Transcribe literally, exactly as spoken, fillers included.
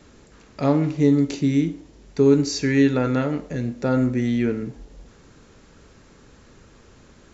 Ang Hin Kee Tun Sri Lanang and Tan Biyun